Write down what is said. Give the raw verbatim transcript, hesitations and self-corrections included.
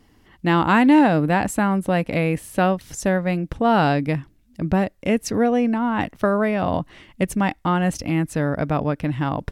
Now, I know that sounds like a self-serving plug, but it's really not, for real. It's my honest answer about what can help.